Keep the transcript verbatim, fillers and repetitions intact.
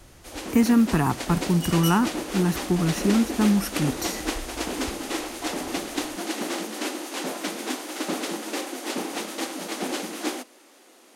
És emprat per controlar les poblacions de mosquits.